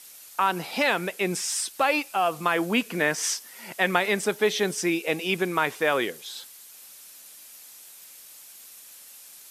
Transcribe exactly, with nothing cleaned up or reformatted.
on him in spite of my weakness and my insufficiency and even my failures.